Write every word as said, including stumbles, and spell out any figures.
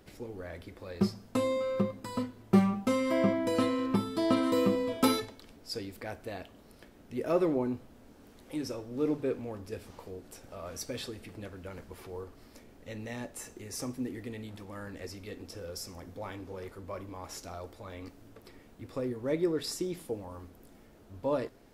flow rag he plays. So you've got that. The other one is a little bit more difficult, uh, especially if you've never done it before. And that is something that you're going to need to learn as you get into some like Blind Blake or Buddy Moss style playing. You play your regular C form, but